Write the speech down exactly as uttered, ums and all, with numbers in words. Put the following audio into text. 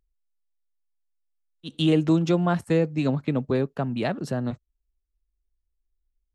Y, y el Dungeon Master, digamos que no puede cambiar, o sea, no